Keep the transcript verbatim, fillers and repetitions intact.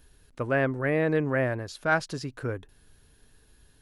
The lamb ran and ran as fast as he could.